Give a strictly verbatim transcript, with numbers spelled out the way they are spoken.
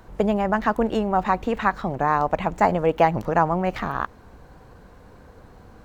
เป็นยังไงบ้างคะคุณอิงมาพักที่พักของเราประทับใจในบริการของพวกเราบ้างไหมคะ